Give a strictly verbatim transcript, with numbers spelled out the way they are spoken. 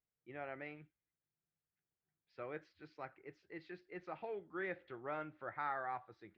You know what I mean? So it's just like, it's it's just, it's a whole grift to run for higher office in